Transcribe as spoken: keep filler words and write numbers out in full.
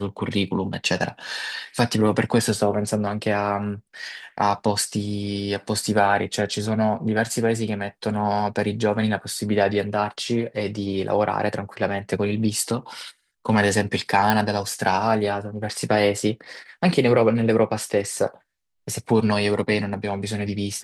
sul curriculum, eccetera. Infatti, proprio per questo stavo pensando anche a, a posti, a posti vari, cioè ci sono diversi paesi che mettono per i giovani la possibilità di andarci e di lavorare tranquillamente con il visto, come ad esempio il Canada, l'Australia, sono diversi paesi, anche in Europa, nell'Europa stessa, seppur noi europei non abbiamo bisogno di visti.